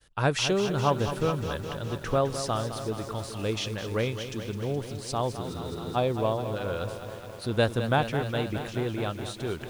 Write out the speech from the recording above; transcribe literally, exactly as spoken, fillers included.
I have shown how the firmament and the twelve signs with the constellation arranged to the north and south of the eye around the earth, so that the matter may be clearly understood.